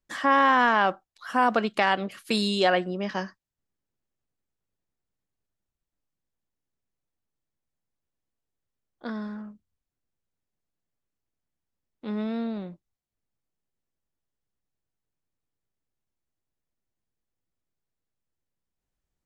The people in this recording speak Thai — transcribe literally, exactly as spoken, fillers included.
ค่าค่าบริการฟรีอะไรอย่างนี้ไหมคะอ่าอืม